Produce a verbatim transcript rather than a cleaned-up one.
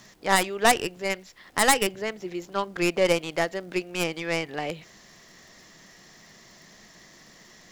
Yeah, you like exams. I like exams if it's not graded and it doesn't bring me anywhere in life.